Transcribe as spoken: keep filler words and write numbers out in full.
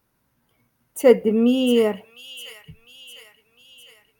تدمير